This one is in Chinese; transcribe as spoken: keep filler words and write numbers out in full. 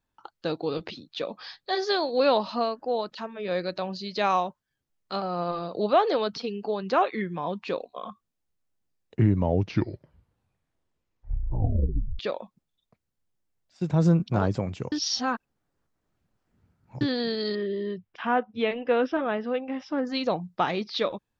德国的啤酒，但是我有喝过他们有一个东西叫呃，我不知道你有没有听过，你知道羽毛酒吗？羽毛酒酒是它是哪一种酒？是啥？是它严格上来说应该算是一种白酒，